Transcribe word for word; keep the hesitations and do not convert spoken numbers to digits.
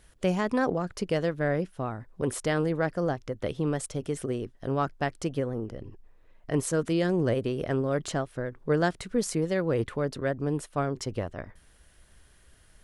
They had not walked together very far when Stanley recollected that he must take his leave and walk back to Gillingden, and so the young lady and Lord Chelford were left to pursue their way towards Redmond's farm together.